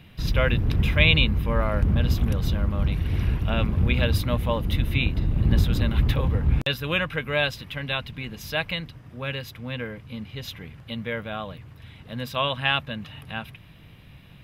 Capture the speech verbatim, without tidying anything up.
started training for our medicine wheel ceremony, um, we had a snowfall of two feet, and this was in October. As the winter progressed, it turned out to be the second wettest winter in history in Bear Valley. And this all happened after